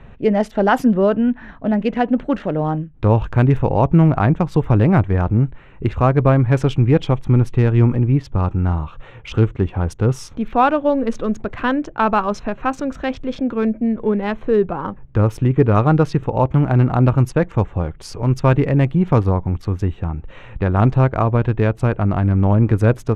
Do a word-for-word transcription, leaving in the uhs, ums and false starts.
ihr Nest verlassen würden und dann geht halt eine Brut verloren. Doch kann die Verordnung einfach so verlängert werden? Ich frage beim Hessischen Wirtschaftsministerium in Wiesbaden nach. Schriftlich heißt es: Die Forderung ist uns bekannt, aber aus verfassungsrechtlichen Gründen unerfüllbar. Das liege daran, dass die Verordnung einen anderen Zweck verfolgt, und zwar die Energieversorgung zu sichern. Der Landtag arbeitet derzeit an einem neuen Gesetz, das